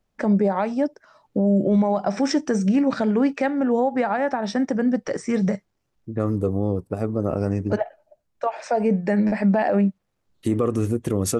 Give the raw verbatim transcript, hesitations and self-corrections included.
كان بيعيط و- وما وقفوش التسجيل وخلوه يكمل وهو بيعيط علشان تبان بالتأثير ده. جامدة موت، بحب أنا الأغاني دي. لا، تحفة جدا، بحبها قوي. في برضه تتر مسلسل